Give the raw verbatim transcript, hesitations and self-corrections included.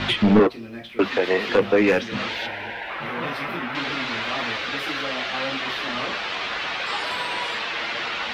Yok. Bir tane kafayı yersin.